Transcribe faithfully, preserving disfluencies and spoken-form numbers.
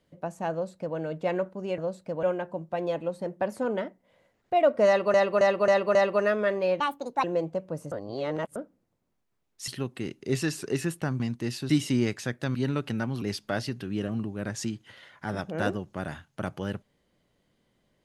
pasados que, bueno, ya no pudieron, que fueron a acompañarlos en persona, pero que de algo, de algo, de algo, de algo, de alguna manera espiritualmente, pues, se ponían, ¿no? Es lo que, ese es, ese es también, eso es, sí, sí, exactamente, bien lo que andamos, el espacio tuviera un lugar así adaptado uh-huh. para, para poder